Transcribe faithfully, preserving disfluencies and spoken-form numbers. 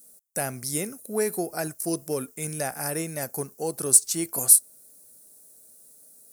También juego al fútbol en la arena con otros chicos.